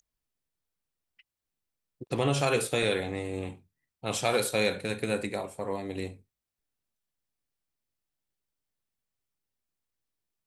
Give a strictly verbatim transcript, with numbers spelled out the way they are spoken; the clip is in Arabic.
طب انا شعري قصير يعني. انا شعري قصير كده كده، هتيجي على الفرو، اعمل ايه؟